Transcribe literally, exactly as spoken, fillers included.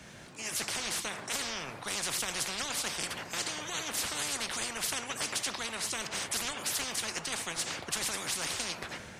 It's a case that n grains of sand is not a heap. Adding one tiny grain of sand, one extra grain of sand, does not seem to make the difference between something which is a heap